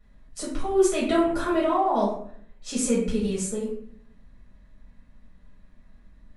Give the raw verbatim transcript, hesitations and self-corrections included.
"Suppose they don't come at all," she said piteously.